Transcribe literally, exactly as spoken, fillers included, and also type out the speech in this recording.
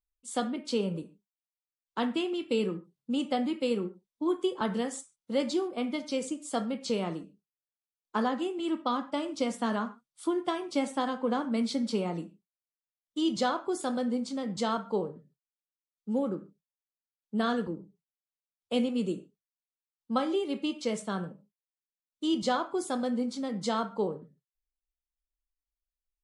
Submit చేయండి. అంటే మీ పేరు, మీ తండ్రి పేరు, పూర్తి అడ్రస్, రెజ్యూమ్ ఎంటర్ చేసి సబ్మిట్ చేయాలి. అలాగే మీరు పార్ట్ టైం చేస్తారా, ఫుల్ టైం చేస్తారా కూడా మెన్షన్ చేయాలి. ఈ జాబ్ కు సంబంధించిన జాబ్ కోడ్ మూడు నాలుగు ఎనిమిది. మళ్ళీ రిపీట్ చేస్తాను. ఈ జాబ్ కు సంబంధించిన జాబ్ కోడ్